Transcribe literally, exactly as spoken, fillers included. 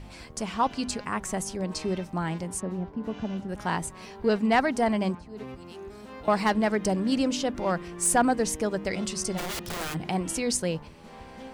to help you to access your intuitive mind. And so we have people coming to the class who have never done an intuitive reading or have never done mediumship or some other skill that they're interested in. And seriously,